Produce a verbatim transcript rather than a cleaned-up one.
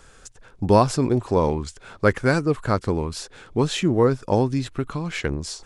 blossom enclosed, like that of Catullus, was she worth all these precautions?